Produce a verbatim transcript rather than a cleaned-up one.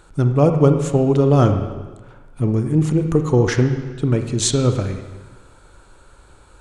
Then Blood went forward alone, and with infinite precaution, to make his survey.